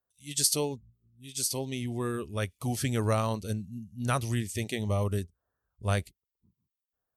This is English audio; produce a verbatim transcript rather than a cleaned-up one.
you just told you just told me you were like goofing around and not really thinking about it. Like,